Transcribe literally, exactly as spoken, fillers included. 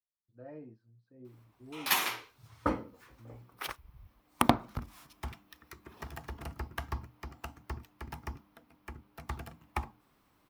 dez, não sei, oito.